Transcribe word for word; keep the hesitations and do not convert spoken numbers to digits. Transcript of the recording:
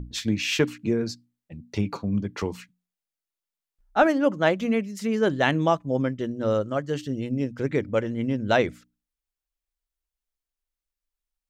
actually shift gears and take home the trophy. I mean, look, nineteen eighty-three is a landmark moment in uh, not just in Indian cricket, but in Indian life.